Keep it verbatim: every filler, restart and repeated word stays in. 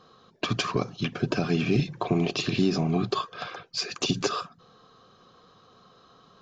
Toutefois, il peut arriver qu'on utilise en outre ce titre.